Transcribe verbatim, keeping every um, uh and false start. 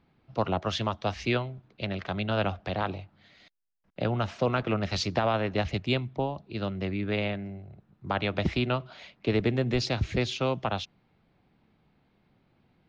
por la próxima actuación en el Camino de los Perales. Es una zona que lo necesitaba desde hace tiempo y donde viven varios vecinos que dependen de ese acceso para